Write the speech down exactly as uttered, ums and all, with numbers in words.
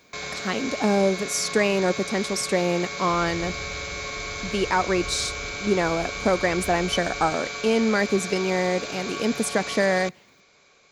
kind of strain or potential strain on the outreach, you know, programs that I'm sure are in Martha's Vineyard and the infrastructure